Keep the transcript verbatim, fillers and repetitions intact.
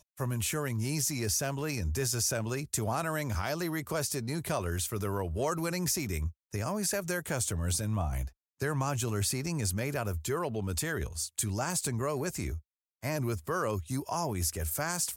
From ensuring easy assembly and disassembly to honoring highly requested new colors for their award-winning seating, they always have their customers in mind. Their modular seating is made out of durable materials to last and grow with you. And with Burrow, you always get fast,